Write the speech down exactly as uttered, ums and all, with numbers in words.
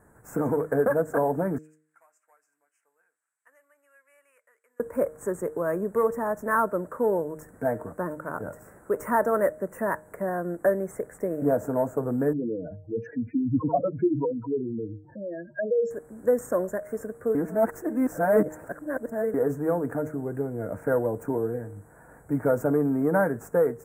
So uh, that's the whole thing. And then when you were really in the pits, as it were, you brought out an album called Bankrupt, Bankrupt yes. which had on it the track um, Only sixteen. Yes, and also The Millionaire, which confused a lot of people, including me. Yeah, and those, those songs actually sort of pulled... It's not to be said. It's the only country we're doing a, a farewell tour in. Because, I mean, in the United States,